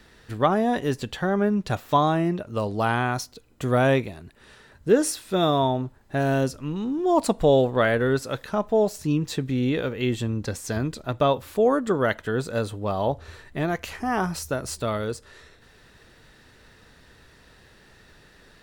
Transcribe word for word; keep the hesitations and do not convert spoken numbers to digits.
Raya is determined to find the last dragon. This film has multiple writers. A couple seem to be of Asian descent, about four directors as well, and a cast that stars